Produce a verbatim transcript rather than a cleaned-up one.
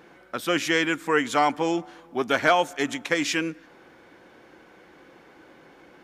associated, for example, with the health, education,